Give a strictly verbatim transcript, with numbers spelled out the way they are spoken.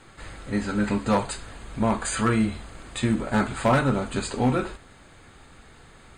is a little Dot Mark three tube amplifier that I've just ordered.